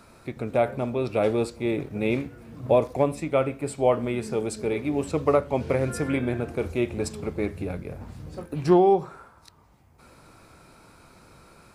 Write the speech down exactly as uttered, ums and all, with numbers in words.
के contact numbers, drivers के name और कौन सी गाड़ी किस वार्ड में ये सर्विस करेगी, वो सब बड़ा कॉम्प्रहेंसिवली मेहनत करके एक लिस्ट प्रिपेयर किया गया है। जो